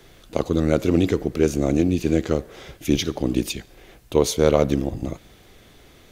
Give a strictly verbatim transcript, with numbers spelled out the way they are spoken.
Tako da ne treba nikako predznanje, niti neka fizička kondicija. To sve radimo na